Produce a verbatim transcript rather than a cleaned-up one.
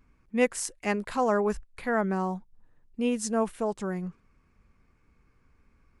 Mix and color with caramel. Needs no filtering.